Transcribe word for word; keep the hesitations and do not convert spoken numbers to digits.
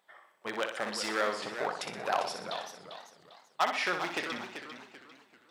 We went from zero to fourteen thousand. I'm sure we could do